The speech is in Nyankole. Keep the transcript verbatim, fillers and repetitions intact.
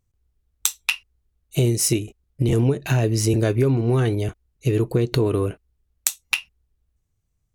Ensi n'emwe aha bizinga by'omu mwanya ebirikwetoroora.